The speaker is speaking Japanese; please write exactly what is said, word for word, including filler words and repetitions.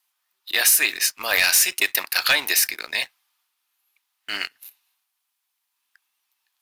安いです。まあ安いって言っても高いんですけどね。うん。